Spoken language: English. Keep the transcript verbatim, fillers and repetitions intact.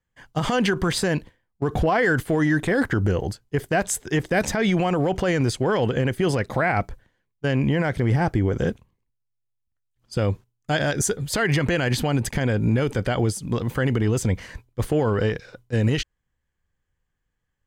one hundred percent required for your character build. If that's if that's how you want to roleplay in this world and it feels like crap, then you're not going to be happy with it. So, I, I, so sorry to jump in. I just wanted to kind of note that that was, for anybody listening, before a, an issue.